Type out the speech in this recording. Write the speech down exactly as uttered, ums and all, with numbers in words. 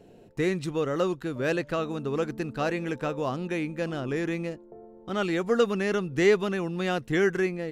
தேஞ்சு போற அளவுக்கு வேலைக்காகவும் இந்த உலகத்தின் காரியங்களுக்காகவும் அங்க இங்கன்னு அலையுறீங்க. ஆனால் எவ்வளவு நேரம் தேவனை உண்மையா தேடுறீங்க?